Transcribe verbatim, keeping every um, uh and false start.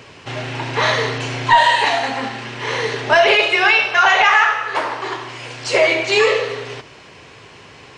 What are you doing, Nora? Changing?